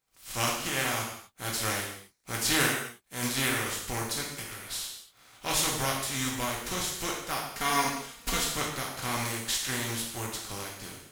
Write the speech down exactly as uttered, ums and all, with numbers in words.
Fuck yeah, that's right. Let's hear it. N-Zero Sports and Icarus. Also brought to you by push foot dot com, push foot dot com, the Extreme Sports Collective.